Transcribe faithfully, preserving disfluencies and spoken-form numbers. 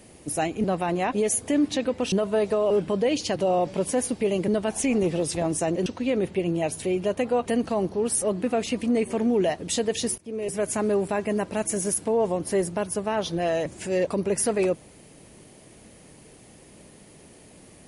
Innowania jest tym, czego potrzebujemy nowego podejścia do procesu pielęgnowacyjnych rozwiązań. Szukujemy w pielęgniarstwie i dlatego ten konkurs odbywał się w innej formule. Przede wszystkim zwracamy uwagę na pracę zespołową, co jest bardzo ważne w kompleksowej opinii.